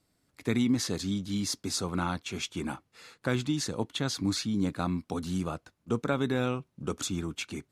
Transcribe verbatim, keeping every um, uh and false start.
kterými se řídí spisovná čeština. Každý se občas musí někam podívat. Do pravidel, do příručky.